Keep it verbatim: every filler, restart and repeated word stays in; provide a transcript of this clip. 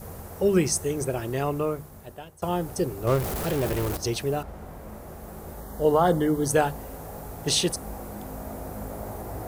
All these things that I now know, at that time, didn't know. I didn't have anyone to teach me that. All I knew was that this shit's